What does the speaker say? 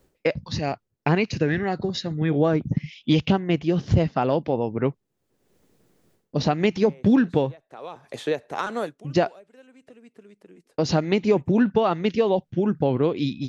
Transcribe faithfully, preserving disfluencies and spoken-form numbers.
Eh, o sea, han hecho también una cosa muy guay y es que han metido cefalópodos, bro. O sea, han metido Eh, eso, eso pulpos. ya estaba. Eso ya está. Ah, no, el Ya, pulpo. Ay, perdón, lo he visto, lo he visto, lo he visto, lo he visto. o sea, han metido pulpos, han metido dos pulpos, bro. Y,